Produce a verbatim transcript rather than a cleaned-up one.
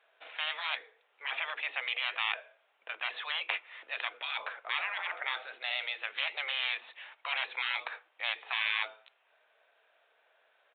favorite, my favorite piece of media that, that this week is a book. I don't know how to pronounce his name. He's a Vietnamese Buddhist monk. It's uh,